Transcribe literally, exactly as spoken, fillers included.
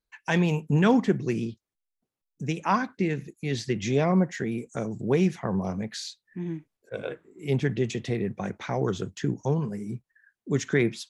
I mean, notably, the octave is the geometry of wave harmonics, mm-hmm. uh, interdigitated by powers of two only, which creates